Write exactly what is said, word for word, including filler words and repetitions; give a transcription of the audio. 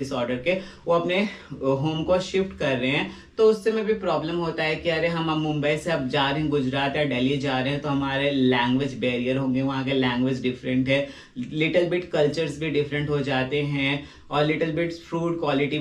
disorder के वो अपने होम को शिफ्ट कर रहे हैं, तो उस समय भी प्रॉब्लम होता है कि अरे हम अब मुंबई से अब जा रहे हैं गुजरात या दिल्ली जा रहे हैं तो हमारे लैंग्वेज बैरियर होंगे, वहाँ के लैंग्वेज डिफरेंट है, लिटिल बिट कल्चर्स भी डिफरेंट हो जाते हैं और लिटिल बिट फूड क्वालिटी